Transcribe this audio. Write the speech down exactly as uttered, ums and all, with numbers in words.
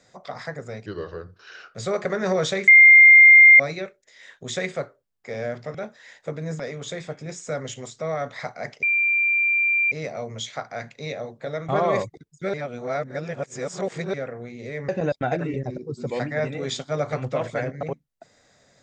اتوقع حاجه زي كده، فاهم. بس هو كمان هو شايف صغير، وشايفك آه، ابتدى. فبالنسبه ايه، وشايفك لسه مش مستوعب حقك ايه او مش حقك ايه او الكلام ده. فالوقف اه بالنسبه لي وقال لي غير سياسه وفيلر وايه، ساعتها لما قال لي هتاخد سبعمية الحاجات جنيه ويشغلك كنت اكتر، متوقع ان فاهمني.